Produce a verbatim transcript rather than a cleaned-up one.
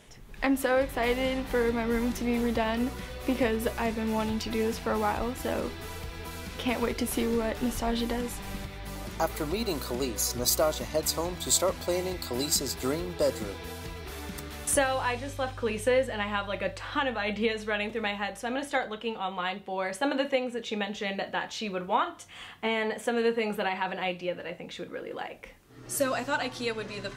I'm so excited for my room to be redone because I've been wanting to do this for a while, so can't wait to see what Nastasia does. After meeting Khalees, Nastasia heads home to start planning Khalees' dream bedroom. So I just left Khalees' and I have like a ton of ideas running through my head, so I'm going to start looking online for some of the things that she mentioned that she would want and some of the things that I have an idea that I think she would really like. So I thought IKEA would be the